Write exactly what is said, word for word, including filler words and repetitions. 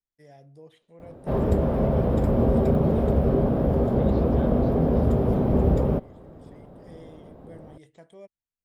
a dos horas de... Sí, eh, bueno, ahí está toda